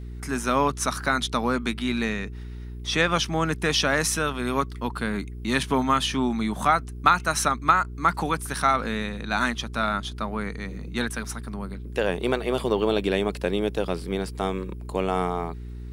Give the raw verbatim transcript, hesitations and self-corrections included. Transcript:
לזהות שחקן שאתה רואה בגיל שבע, שמונה, תשע, עשר, ולראות, אוקיי, יש פה משהו מיוחד. מה אתה שם, מה, מה קורה אצלך אה, לעין שאתה, שאתה רואה אה, ילד צריך לשחק כדורגל? תראה, אם, אם אנחנו מדברים על הגילאים הקטנים יותר, אז מן הסתם כל ה...